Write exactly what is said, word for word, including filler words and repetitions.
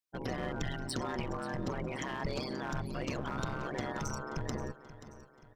twenty-one when you're had enough, are you honest?